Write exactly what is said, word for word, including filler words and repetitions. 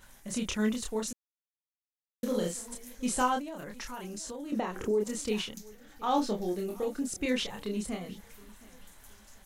As he turned his horses to the lists, he saw the other trotting slowly back towards his station, also holding a broken spear shaft in his hand.